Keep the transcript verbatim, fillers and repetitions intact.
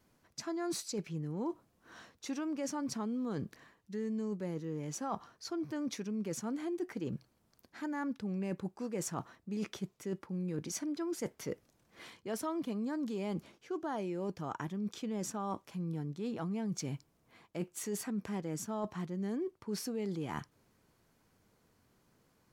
천연수제 비누, 주름 개선 전문 르누베르에서 손등 주름 개선 핸드크림, 하남 동네 복국에서 밀키트 복요리 삼 종 세트, 여성 갱년기엔 휴바이오 더 아름퀸에서 갱년기 영양제, 엑스 삼십팔에서 바르는 보스웰리아,